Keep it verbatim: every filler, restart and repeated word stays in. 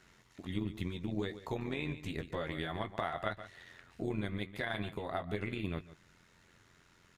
Gli ultimi due commenti e poi arriviamo al Papa. Un meccanico a Berlino